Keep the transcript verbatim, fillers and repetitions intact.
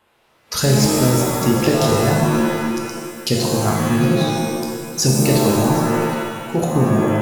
treize place des Plaquières, quatre-vingt-onze, zéro quatre-vingts, Courcouronnes.